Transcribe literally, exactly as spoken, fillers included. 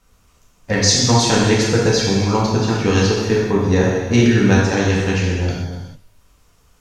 Elle subventionne l'exploitation ou l'entretien du réseau ferroviaire et le matériel régional.